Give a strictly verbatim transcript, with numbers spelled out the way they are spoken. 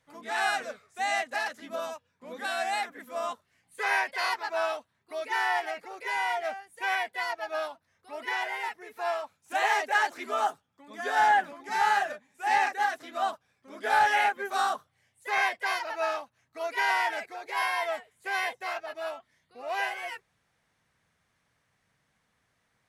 Qu'on gueule, c'est un tribord. Qu'on gueule plus fort, c'est un bâbord. Qu'on gueule, qu'on gueule, c'est un bâbord. Qu'on gueule plus fort, c'est un tribord. Qu'on gueule, qu'on gueule, c'est un tribord. Qu'on gueule plus fort, c'est un bâbord. Qu'on gueule, qu'on gueule, c'est un bâbord. Qu'on gueule.